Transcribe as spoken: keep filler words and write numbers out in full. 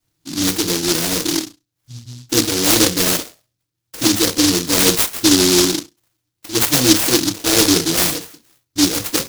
make it a reality. Mm-hmm. I think a lot of that comes up in regards to just having certain quality of life. The,